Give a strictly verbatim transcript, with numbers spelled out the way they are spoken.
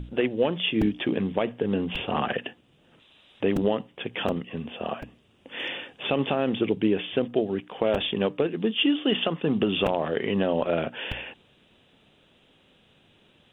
they want you to invite them inside. They want to come inside. Sometimes it'll be a simple request, you know, but, but it's usually something bizarre, you know, uh,